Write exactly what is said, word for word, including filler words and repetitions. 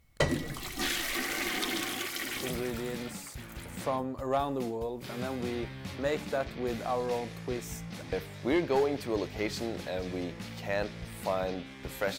Ingredients from around the world, and then we make that with our own twist. If we're going to a location and we can't find the fresh